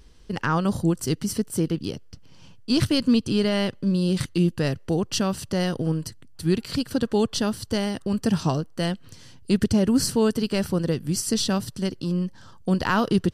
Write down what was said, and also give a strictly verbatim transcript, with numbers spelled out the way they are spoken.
dann auch noch kurz etwas erzählen wird. Ich werde mit ihr mich über Botschaften und die Wirkung der Botschaften unterhalten, über die Herausforderungen von einer Wissenschaftlerin und auch über